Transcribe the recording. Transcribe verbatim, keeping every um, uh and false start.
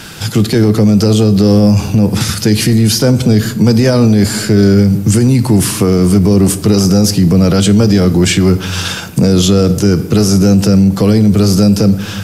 krótkiego komentarza do no, w tej chwili wstępnych medialnych y, wyników y, wyborów prezydenckich, bo na razie media ogłosiły, y, że prezydentem, kolejnym prezydentem